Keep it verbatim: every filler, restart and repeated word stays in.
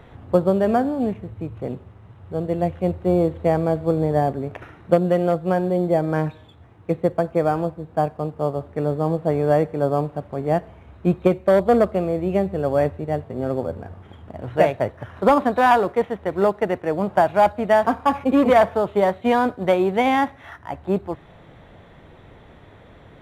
pues donde más nos necesiten, donde la gente sea más vulnerable, donde nos manden llamar, que sepan que vamos a estar con todos, que los vamos a ayudar y que los vamos a apoyar, y que todo lo que me digan se lo voy a decir al señor gobernador. Perfecto. Pues vamos a entrar a lo que es este bloque de preguntas rápidas y de asociación de ideas. Aquí por